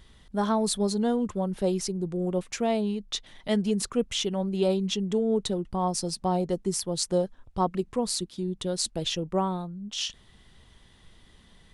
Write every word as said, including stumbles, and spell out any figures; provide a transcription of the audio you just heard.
The house was an old one facing the Board of Trade, and the inscription on the ancient door told passers-by that this was the Public Prosecutor's Special Branch.